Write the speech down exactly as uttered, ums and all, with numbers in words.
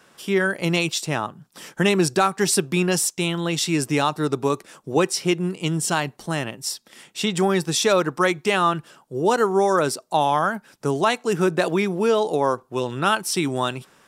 here in H-Town. Her name is Doctor Sabina Stanley. She is the author of the book, What's Hidden Inside Planets. She joins the show to break down what auroras are, the likelihood that we will or will not see one,